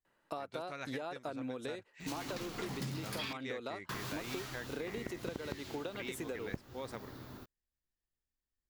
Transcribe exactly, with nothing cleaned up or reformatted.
ಆತ ಯಾರ್ ಅನ್ಮೋಲೆ, ಮಾಟರೂಟಿ ಬಿಜ್ಲಿ ಕಾ ಮಾಂಡೋಲಾ ಮತ್ತು ರೆಡಿ ಚಿತ್ರಗಳಲ್ಲಿ ಕೂಡ ನಟಿಸಿದರು.